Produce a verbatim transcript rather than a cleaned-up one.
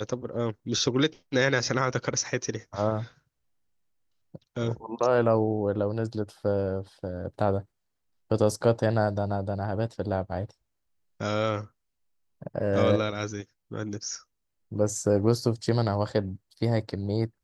يعتبر اه مش شغلتنا يعني عشان اقعد اكرس حياتي ليه. اه اه. والله لو لو نزلت في في بتاع ده في تاسكات هنا، ده انا ده انا هبات في اللعب عادي. اه. اه آه. والله العظيم ما عندي نفس. بس جوست اوف تشيما انا واخد فيها كمية